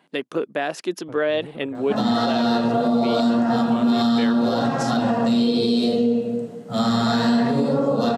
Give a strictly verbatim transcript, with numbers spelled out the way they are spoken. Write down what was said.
They put baskets of bread and wooden platters of meat on these bare boards.